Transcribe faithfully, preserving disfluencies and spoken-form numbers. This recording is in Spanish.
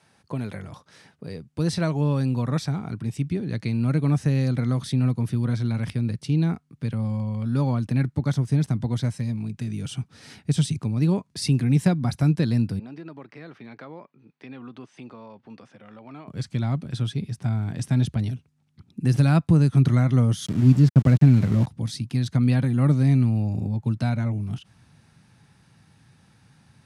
con el reloj. Eh, puede ser algo engorrosa al principio, ya que no reconoce el reloj si no lo configuras en la región de China, pero luego al tener pocas opciones tampoco se hace muy tedioso. Eso sí, como digo, sincroniza bastante lento y no entiendo por qué, al fin y al cabo tiene Bluetooth cinco punto cero. Lo bueno es que la app, eso sí, está, está en español. Desde la app puedes controlar los widgets que aparecen en el reloj por si quieres cambiar el orden o ocultar algunos.